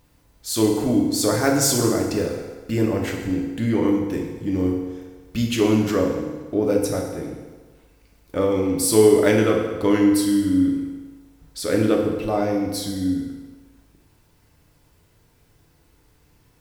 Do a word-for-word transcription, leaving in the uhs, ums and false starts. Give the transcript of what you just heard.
So cool. So I had this sort of idea: be an entrepreneur, do your own thing, you know, beat your own drum, all that type of thing. Um, so I ended up going to, so I ended up applying to